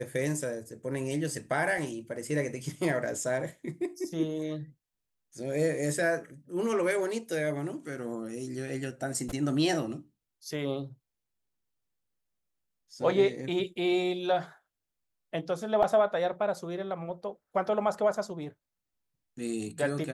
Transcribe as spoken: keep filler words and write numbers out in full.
defensa, se ponen ellos, se paran y pareciera que te quieren abrazar. Sí, So, e- esa, uno lo ve bonito, digamos, ¿no? Pero ellos, ellos están sintiendo miedo, ¿no? sí. So, Oye, eh, y, y la, entonces le vas a batallar para subir en la moto. ¿Cuánto es lo más que vas a subir eh, de creo que